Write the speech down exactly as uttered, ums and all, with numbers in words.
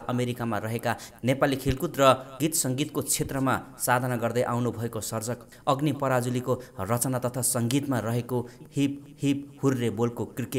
अमेरिकामा रहेका नेपाली खेलकुद र गीत सङ्गीतको क्षेत्रमा साधना गर्दै आउनुभएको सर्जक अग्नि पराजुलीको रचना तथा सङ्गीतमा रहेको हिप हिप हुर्रे बोलको क्रिकेट